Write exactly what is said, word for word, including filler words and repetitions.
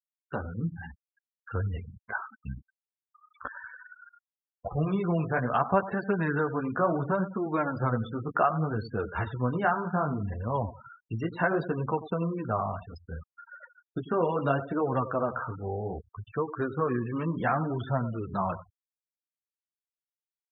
그런 얘기입니다. 공이공사님, 아파트에서 내려보니까 우산 쓰고 가는 사람이 있어서 깜놀했어요. 다시 보니 양산이네요. 이제 자외선이 걱정입니다 하셨어요. 그렇죠. 날씨가 오락가락하고, 그렇죠. 그래서 요즘은 양우산도 나왔,